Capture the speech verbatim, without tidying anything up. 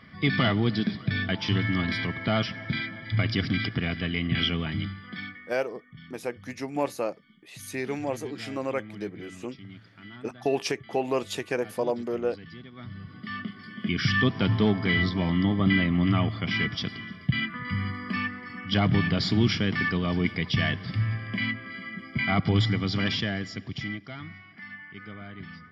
и проводит очередной инструктаж по техniке преодоления желаний. Eğer mesela gücün varsa, sihrin varsa ışınlanarak gidebiliyorsun. Kol çek, kolları çekerek falan böyle. И что-то долго и взволнованно ему на ухо шепчет. Джабу дослушает и головой качает. А после возвращается к ученикам и говорит: